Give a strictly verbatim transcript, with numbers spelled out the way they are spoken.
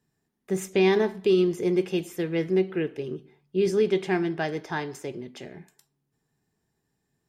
The span of beams indicates the rhythmic grouping, usually determined by the time signature.